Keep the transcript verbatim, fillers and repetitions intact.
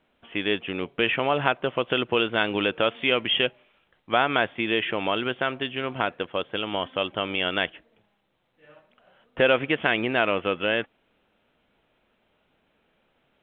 مسیر جنوب به شمال خط فاصله پل زنگوله تا سیاویشه و مسیر شمال به سمت جنوب خط فاصله ماهسال تا میانک. ترافیک سنگین در آزادراه